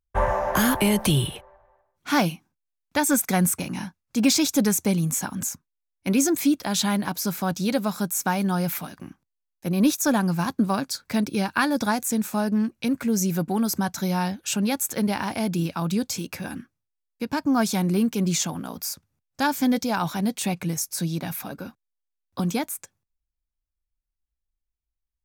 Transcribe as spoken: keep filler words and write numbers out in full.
A R D. Hi, das ist Grenzgänger, die Geschichte des Berlin Sounds. In diesem Feed erscheinen ab sofort jede Woche zwei neue Folgen. Wenn ihr nicht so lange warten wollt, könnt ihr alle dreizehn Folgen inklusive Bonusmaterial schon jetzt in der A R D Audiothek hören. Wir packen euch einen Link in die Shownotes. Da findet ihr auch eine Tracklist zu jeder Folge. Und jetzt